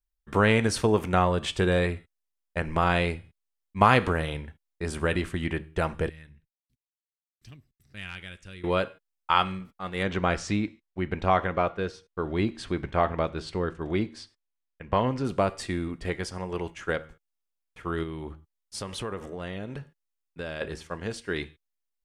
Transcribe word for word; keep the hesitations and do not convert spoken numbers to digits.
brain is full of knowledge today, and my my brain is ready for you to dump it in. Man, I gotta tell you what, I'm on the edge of my seat. We've been talking about this for weeks. We've been talking about this story for weeks. And Bones is about to take us on a little trip through some sort of land that is from history.